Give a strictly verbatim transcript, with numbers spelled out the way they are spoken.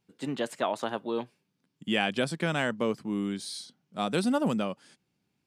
Didn't Jessica also have woo? Yeah, Jessica and I are both woos. Uh, there's another one, though.